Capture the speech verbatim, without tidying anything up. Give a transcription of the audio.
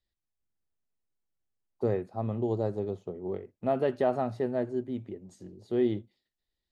对，他们落在这个水位，那再加上现在日币贬值，所以